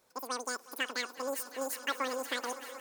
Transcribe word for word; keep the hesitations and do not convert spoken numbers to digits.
This is where we get to talk about the niche, niche, hardcore and niche type